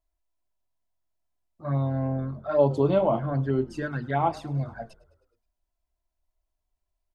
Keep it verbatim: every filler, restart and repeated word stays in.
嗯，哎，我昨天晚上就煎了鸭胸啊，还挺